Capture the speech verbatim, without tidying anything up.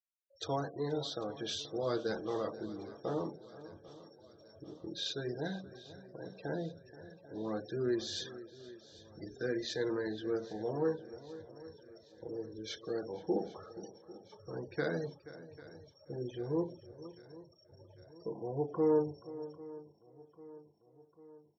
tight now, so I just slide that knot up with my thumb. You can see that, okay. And what I do is your thirty centimeters worth of line, and then just grab a hook, okay. There's your hook. Put my hook on.